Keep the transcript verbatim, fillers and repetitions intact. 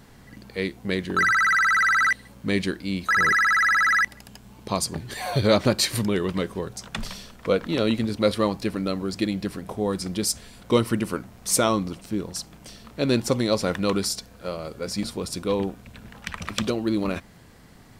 A major, major E chord. Possibly. I'm not too familiar with my chords. But, you know, you can just mess around with different numbers, getting different chords, and just going for different sounds and feels. And then something else I've noticed uh, that's useful is to go, if you don't really want to